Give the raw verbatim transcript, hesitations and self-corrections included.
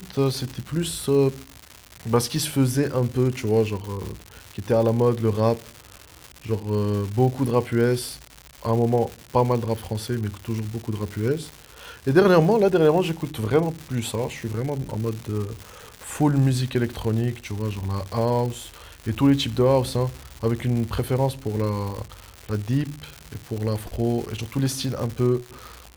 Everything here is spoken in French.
c'était plus euh, bah, ce qui se faisait un peu, tu vois, genre, euh, qui était à la mode, le rap. Genre, euh, beaucoup de rap U S. À un moment, pas mal de rap français, mais toujours beaucoup de rap U S. Et dernièrement, là, dernièrement, j'écoute vraiment plus ça. Je suis vraiment en mode euh, full musique électronique, tu vois, genre la house et tous les types de house, hein, avec une préférence pour la, la deep et pour l'afro et genre tous les styles un peu